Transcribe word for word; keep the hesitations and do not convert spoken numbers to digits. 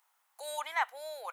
กูนี่แหละพูด